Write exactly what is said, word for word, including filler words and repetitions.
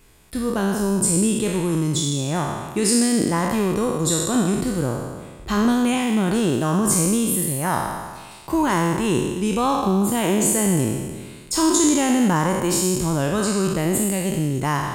유튜브 방송 재미있게 보고 있는 중이에요. 요즘은 라디오도 무조건 유튜브로. 박막내 할머니 너무 재미있으세요. 콩 아이디 리버 공사일사님. 청춘이라는 말의 뜻이 더 넓어지고 있다는 생각이 듭니다.